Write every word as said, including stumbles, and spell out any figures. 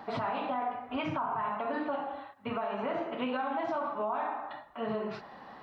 Decide that it is compatible for devices regardless of what uh,